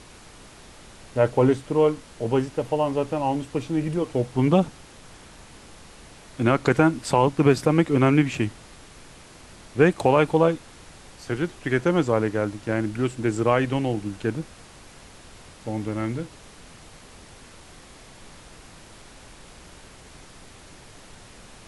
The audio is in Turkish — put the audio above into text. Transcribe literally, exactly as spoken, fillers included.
Ya kolesterol, obezite falan zaten almış başına gidiyor toplumda. Yani hakikaten sağlıklı beslenmek önemli bir şey. Ve kolay kolay sebze tüketemez hale geldik. Yani biliyorsun de zirai don oldu ülkede son dönemde.